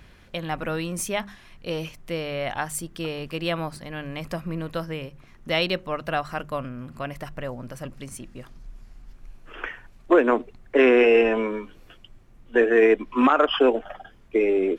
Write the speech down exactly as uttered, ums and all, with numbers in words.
en la provincia, este, así que queríamos en, en estos minutos de, de aire poder trabajar con, con estas preguntas al principio. Bueno, eh, desde marzo que,